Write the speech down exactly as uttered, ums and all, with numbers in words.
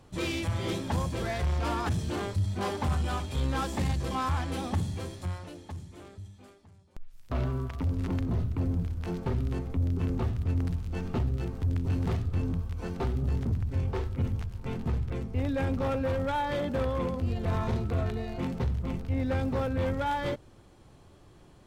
Keeping oppression upon an innocent man. Ilangoli ride, oh, Ilangoli, Ilangoli ride.